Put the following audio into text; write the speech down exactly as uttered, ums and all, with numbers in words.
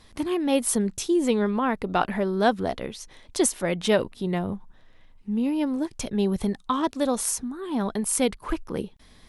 Then I made some teasing remark about her love letters, just for a joke, you know. Miriam looked at me with an odd little smile and said quickly,